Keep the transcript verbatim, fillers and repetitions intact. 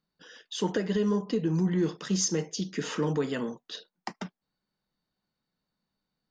sont agrémentés de moulures prismatiques flamboyantes.